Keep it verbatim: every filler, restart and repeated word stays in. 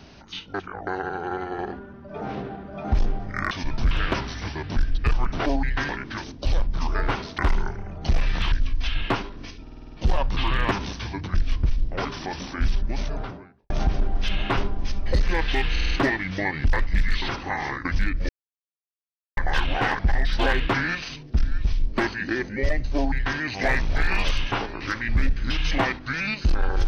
Money, money, I give you some time to get more. I ride mouse like this. Does he have long furry ears like this? Can he make hits like this?